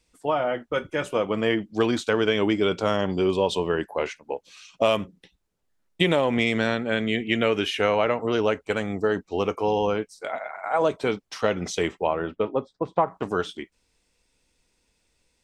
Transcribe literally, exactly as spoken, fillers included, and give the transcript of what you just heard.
flag, but guess what? When they released everything a week at a time, it was also very questionable. Um, you know me, man, and you you know the show. I don't really like getting very political. It's I, I like to tread in safe waters, but let's let's talk diversity.